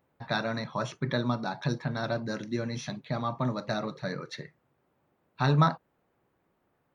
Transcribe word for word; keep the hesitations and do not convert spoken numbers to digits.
કારણે હોસ્પિટલમાં દાખલ થનારા દર્દીઓની સંખ્યામાં પણ વધારો થયો છે. હાલમાં